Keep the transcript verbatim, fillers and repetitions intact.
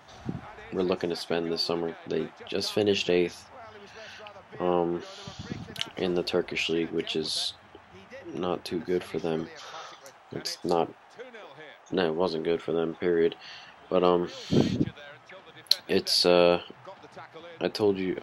we're looking to spend this summer. They just finished eighth um, in the Turkish league, which is not too good for them. It's not, no, it wasn't good for them, period. But um, it's uh, I told you